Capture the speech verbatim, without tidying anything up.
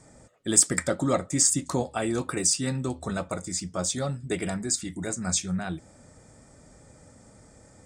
El espectáculo artístico ha ido creciendo con la participación de grandes figuras nacionales.